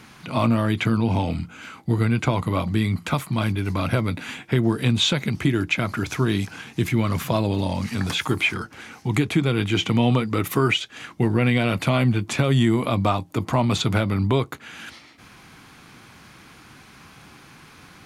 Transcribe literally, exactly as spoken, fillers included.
on our eternal home. We're going to talk about being tough-minded about heaven. Hey, we're in Second Peter chapter three, if you want to follow along in the Scripture. We'll get to that in just a moment, but first, we're running out of time to tell you about the Promise of Heaven book.